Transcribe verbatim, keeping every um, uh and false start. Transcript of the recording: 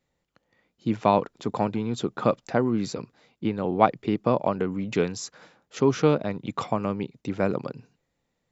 He vowed to continue to curb terrorism in a white paper on the region's social and economic development